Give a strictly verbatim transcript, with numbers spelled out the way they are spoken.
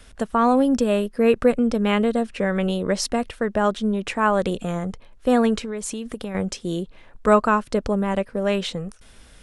The following day, Great Britain demanded of Germany respect for Belgian neutrality and, failing to receive the guarantee, broke off diplomatic relations.